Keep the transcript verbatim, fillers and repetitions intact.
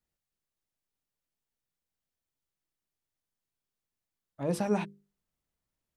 هي سهله.